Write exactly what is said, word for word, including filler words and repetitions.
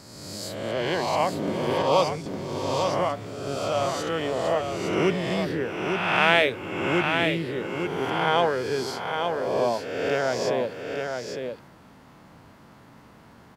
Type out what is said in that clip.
I wouldn't be here. Hour is hour. Well, dare I say it? Dare I say it?